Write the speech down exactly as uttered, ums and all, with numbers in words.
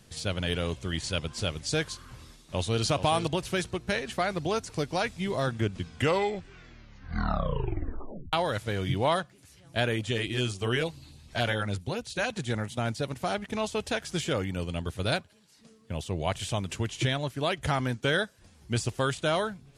seven eight zero, three seven seven six. Also hit us up on the Blitz Facebook page. Find the Blitz, click like. You are good to go. Our F A O U R. At A J is the real. At Aaron is Blitzed. At Degenerates nine seven five. You can also text the show. You know the number for that. You can also watch us on the Twitch channel if you like. Comment there. Miss the first hour.